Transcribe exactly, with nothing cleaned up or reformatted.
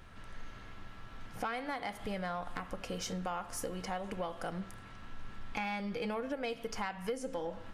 Find that F B M L application box that we titled Welcome, and in order to make the tab visible,